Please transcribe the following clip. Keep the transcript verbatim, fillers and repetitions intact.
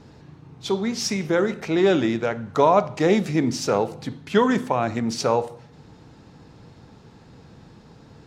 So we see very clearly that God gave himself to purify himself